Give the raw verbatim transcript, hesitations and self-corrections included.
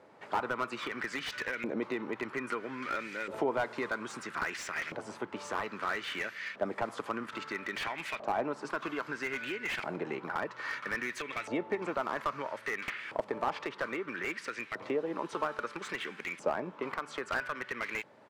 Gerade wenn man sich hier im Gesicht ähm, mit dem mit dem Pinsel rum ähm, vorwerkt hier, dann müssen sie weich sein. Und das ist wirklich seidenweich hier. Damit kannst du vernünftig den, den Schaum verteilen. Und es ist natürlich auch eine sehr hygienische Angelegenheit. Denn wenn du jetzt so einen Rasierpinsel dann einfach nur auf den, auf den Waschtisch daneben legst, da sind Bakterien und so weiter, das muss nicht unbedingt sein. Den kannst du jetzt einfach mit dem Magnet